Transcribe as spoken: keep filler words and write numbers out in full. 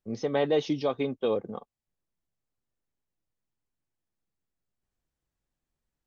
Mi sembra che lei ci giochi intorno.